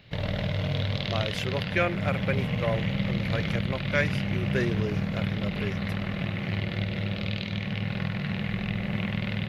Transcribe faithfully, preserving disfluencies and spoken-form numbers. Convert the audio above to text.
Mae swyddogion arbenigol yn rhoi cefnogaeth i'w deulu ar hyn o bryd.